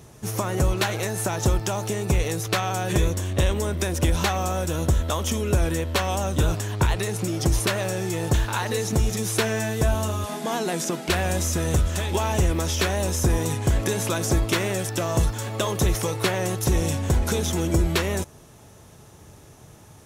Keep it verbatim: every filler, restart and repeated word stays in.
Find your light inside your dark and get inspired. And when things get harder, don't you let it bother. I just need you saying, I just need you saying, my life's a blessing, why am I stressing? This life's a gift, dog, don't take for granted. Cause when you miss